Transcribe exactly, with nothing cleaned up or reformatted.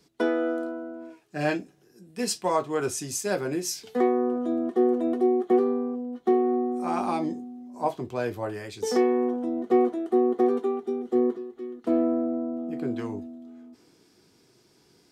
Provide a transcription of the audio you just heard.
And this part where the C seven is, I I'm often play variations. You can do